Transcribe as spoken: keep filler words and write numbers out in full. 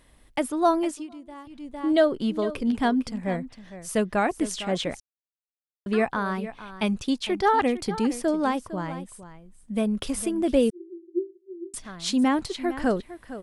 As long as you do that, no evil can come to her. So guard this treasure of your eye and teach your daughter to do so likewise. Then kissing the baby, she mounted her coat